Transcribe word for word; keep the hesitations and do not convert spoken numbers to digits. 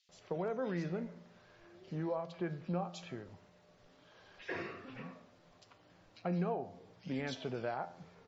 For whatever reason, you opted not to. I know the answer to that.